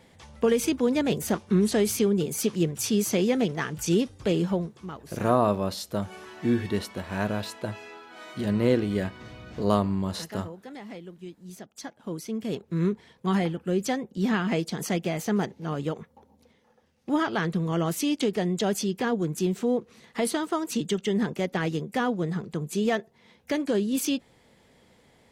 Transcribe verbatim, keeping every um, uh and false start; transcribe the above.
布里斯本一名十五歲少年涉嫌刺死一名男子，被控謀殺。Raavasta, yhdestä härästä ja neljä lammasta。大家好，今日係六月二十七號星期五，我係陸女珍，以下係詳細嘅新聞內容。烏克蘭同俄羅斯最近再次交換戰俘，係雙方持續進行嘅大型交換行動之一。根據伊斯